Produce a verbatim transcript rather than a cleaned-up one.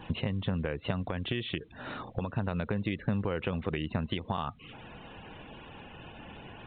签证的相关知识。我们看到呢，根据特恩布尔政府的一项计划，